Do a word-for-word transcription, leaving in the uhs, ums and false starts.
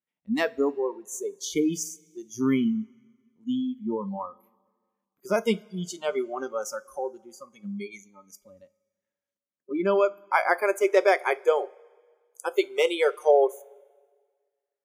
And that billboard would say, chase the dream, leave your mark. Because I think each and every one of us are called to do something amazing on this planet. Well, you know what? I, I kind of take that back. I don't. I think many are called